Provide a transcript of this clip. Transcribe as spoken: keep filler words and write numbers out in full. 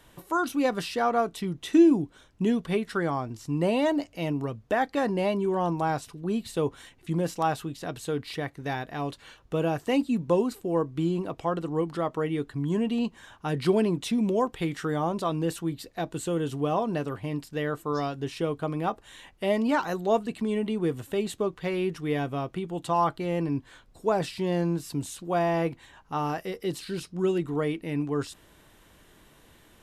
First, we have a shout out to two new Patreons, Nan and Rebecca. Nan, you were on last week, so if you missed last week's episode, check that out. But uh, thank you both for being a part of the Rope Drop Radio community, uh, joining two more Patreons on this week's episode as well. Another hint there for uh, the show coming up. And yeah, I love the community. We have a Facebook page. We have uh, people talking and questions, some swag. Uh, it, it's just really great, and we're